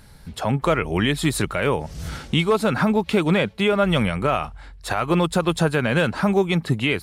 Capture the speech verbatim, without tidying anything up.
정가를 올릴 수 있을까요? 이것은 한국 해군의 뛰어난 역량과 작은 오차도 찾아내는 한국인 특유의